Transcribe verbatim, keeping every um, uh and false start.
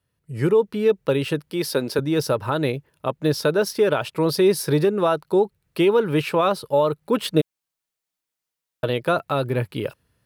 यूरोपीय परिषद की संसदीय सभा ने अपने सदस्य राष्ट्रों से सृजनवाद को केवल विश्वास और कुछ नहीं करने का आग्रह किया।